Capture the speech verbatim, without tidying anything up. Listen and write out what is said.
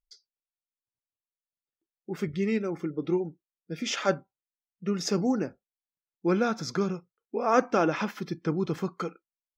وفي الجنينة وفي البدروم مفيش حد، دول سابونا. ولعت سجارة وقعدت على حافة التابوت أفكر